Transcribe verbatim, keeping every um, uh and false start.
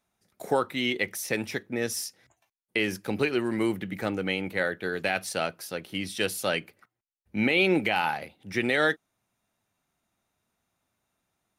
quirky eccentricness is completely removed to become the main character. That sucks. Like, he's just like main guy, generic.